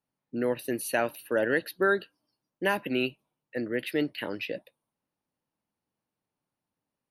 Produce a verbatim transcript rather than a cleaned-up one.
North and South Fredericksburg, Nappanee, and Richmond Township.